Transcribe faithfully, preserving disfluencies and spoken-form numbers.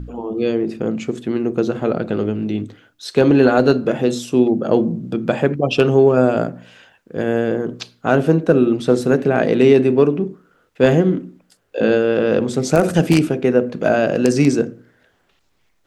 هو جامد فعلا، شفت منه كذا حلقة كانوا جامدين. بس كامل العدد بحسه او ب- بحبه عشان هو آه عارف انت المسلسلات العائلية دي برضو، فاهم؟ آه مسلسلات خفيفة كده بتبقى لذيذة.